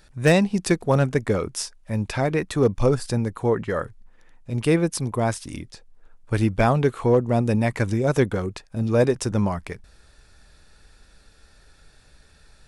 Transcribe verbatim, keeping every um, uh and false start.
Then he took one of the goats, and tied it to a post in the courtyard, and gave it some grass to eat. But he bound a cord round the neck of the other goat, and led it to the market.